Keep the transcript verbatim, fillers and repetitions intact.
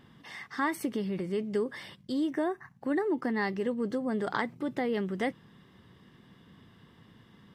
ಹಾಸಿಗೆ ಹಿಡಿದಿದ್ದು ಈಗ ಗುಣಮುಖನಾಗಿರುವುದು ಒಂದು ಅದ್ಭುತ ಎಂಬುದಕ್ಕೆ